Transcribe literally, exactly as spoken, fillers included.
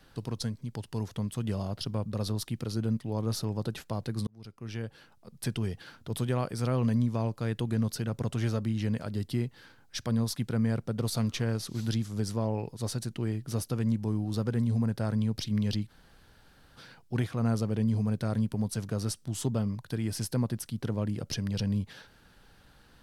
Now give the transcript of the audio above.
stoprocentní podporu v tom, co dělá. Třeba brazilský prezident Lula da Silva teď v pátek znovu řekl, že, cituji, to, co dělá Izrael, není válka, je to genocida, protože zabíjí ženy a děti. Španělský premiér Pedro Sánchez už dřív vyzval, zase cituji, k zastavení bojů, zavedení humanitárního příměří, urychlené zavedení humanitární pomoci v Gaze způsobem, který je systematický, trvalý a přiměřený.